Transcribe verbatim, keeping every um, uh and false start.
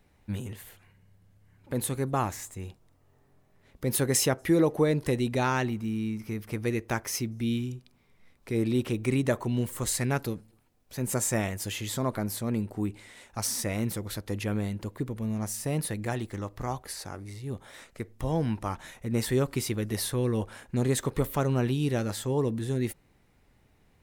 Milf. Penso che basti. Penso che sia più eloquente di Gali di, che, che vede Taxi B, che è lì che grida come un forsенnato senza senso. Ci sono canzoni in cui ha senso questo atteggiamento, qui proprio non ha senso. È Gali che lo proxa, visivo, che pompa, e nei suoi occhi si vede solo: non riesco più a fare una lira da solo, ho bisogno di